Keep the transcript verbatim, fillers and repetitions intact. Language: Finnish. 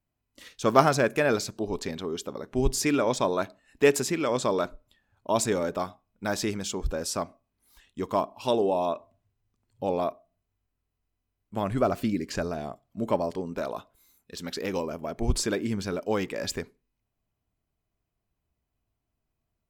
Se on vähän se, että kenelle sä puhut siinä sun ystävälle. Puhut sille osalle, teet sä sille osalle asioita näissä ihmissuhteissa, joka haluaa olla vaan hyvällä fiiliksellä ja mukavalla tunteella, esimerkiksi egolle, vai puhut sille ihmiselle oikeasti.